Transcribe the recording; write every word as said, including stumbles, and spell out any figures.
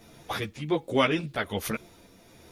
Objetivo cuarenta cofradías.